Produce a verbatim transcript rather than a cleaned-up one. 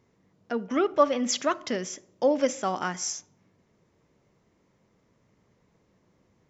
A group of instructors oversaw us.